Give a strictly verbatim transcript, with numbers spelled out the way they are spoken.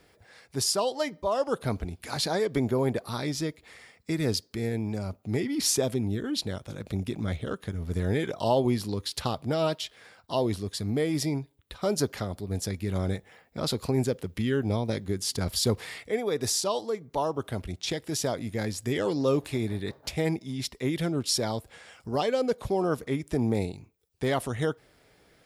The Salt Lake Barber Company. Gosh, I have been going to Isaac. It has been uh, maybe seven years now that I've been getting my haircut over there, and it always looks top notch, always looks amazing. Tons of compliments I get on it. It also cleans up the beard and all that good stuff. So anyway, the Salt Lake Barber Company, check this out, you guys. They are located at ten East, eight hundred South, right on the corner of eighth and Main. They offer hair